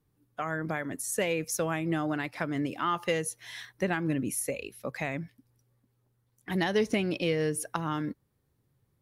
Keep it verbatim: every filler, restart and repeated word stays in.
our environment's safe. So I know when I come in the office that I'm going to be safe. Okay. Another thing is, um,